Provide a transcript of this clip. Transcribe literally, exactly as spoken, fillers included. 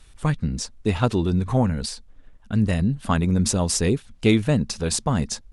Frightened, they huddled in the corners, and then, finding themselves safe, gave vent to their spite.